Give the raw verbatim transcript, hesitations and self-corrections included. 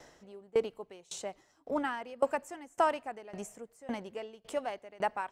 di Ulderico Pesce, una rievocazione storica della distruzione di Gallicchio Vetere da parte